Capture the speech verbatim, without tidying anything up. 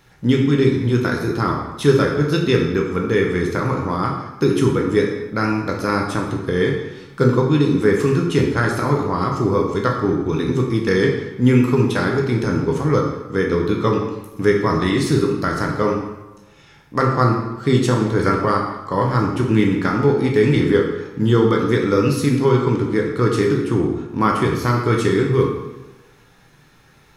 Những quy định như tại dự thảo chưa giải quyết dứt điểm được vấn đề về xã hội hóa, tự chủ bệnh viện đang đặt ra trong thực tế. Cần có quy định về phương thức triển khai xã hội hóa phù hợp với đặc thù của lĩnh vực y tế nhưng không trái với tinh thần của pháp luật về đầu tư công, về quản lý sử dụng tài sản công. Băn khoăn khi trong thời gian qua có hàng chục nghìn cán bộ y tế nghỉ việc, nhiều bệnh viện lớn xin thôi không thực hiện cơ chế tự chủ mà chuyển sang cơ chế hưởng